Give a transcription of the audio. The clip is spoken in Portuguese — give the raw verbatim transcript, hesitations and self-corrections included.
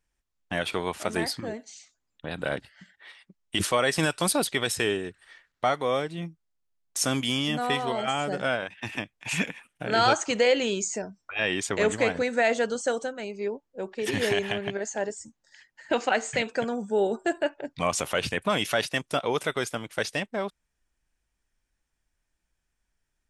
É, acho que eu vou É fazer isso mesmo. marcante. Verdade. E fora isso, ainda tô ansioso, porque vai ser pagode, sambinha, feijoada. Nossa, É, aí eu já nossa, que tô. delícia. É isso, é bom Eu fiquei demais. com inveja do seu também, viu? Eu queria ir no aniversário assim. Faz tempo que eu não vou. Nossa, faz tempo. Não, e faz tempo. ta- Outra coisa também que faz tempo é o